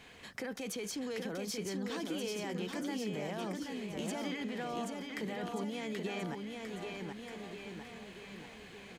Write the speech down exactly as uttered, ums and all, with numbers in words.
그렇게 제 친구의 그렇게 결혼식은 제 친구의 화기애애하게 끝났는데요. 이 자리를 빌어 그날 본의 아니게